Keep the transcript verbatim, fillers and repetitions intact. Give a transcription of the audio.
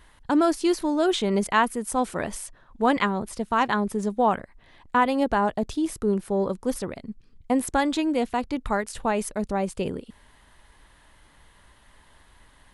A most useful lotion is acid sulfurous, one ounce to five ounces of water, adding about a teaspoonful of glycerin, and sponging the affected parts twice or thrice daily.